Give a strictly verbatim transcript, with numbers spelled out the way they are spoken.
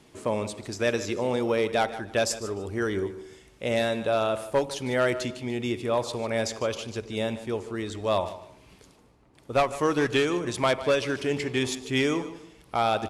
phones because that is the only way Doctor Dessler will hear you. And uh, folks from the R I T community, if you also want to ask questions at the end, feel free as well. Without further ado, it is my pleasure to introduce to you uh, the